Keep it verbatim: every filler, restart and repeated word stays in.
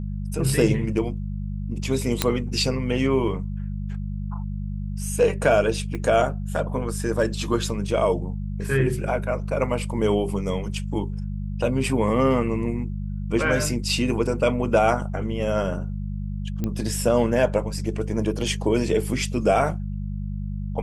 Não sei, me Entendi. deu. Tipo assim, foi me deixando meio. Sei, cara, explicar. Sabe quando você vai desgostando de algo? Eu fui, Sei. falei, ah, cara, não quero mais comer ovo, não. Tipo, tá me enjoando, não vejo mais É, sentido. Vou tentar mudar a minha, tipo, nutrição, né, pra conseguir proteína de outras coisas. Aí fui estudar.